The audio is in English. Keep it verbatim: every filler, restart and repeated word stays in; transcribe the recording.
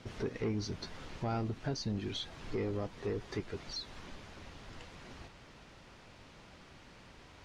the exit while the passengers gave up their tickets.